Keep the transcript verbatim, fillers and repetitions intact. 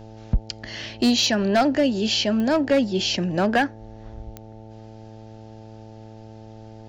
Еще много, еще много, еще много.